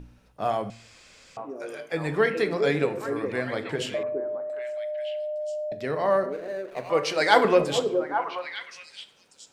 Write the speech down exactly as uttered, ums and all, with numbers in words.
Um, and the great thing, you know, for a band like Piss, there are a bunch of, like, I would love to.